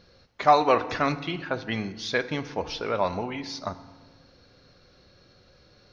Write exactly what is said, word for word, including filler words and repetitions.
Calvert County has been setting for several movies and